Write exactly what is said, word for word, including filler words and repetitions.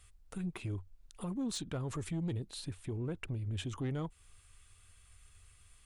Thank you. I will sit down for a few minutes, if you'll let me, Missus Greenough.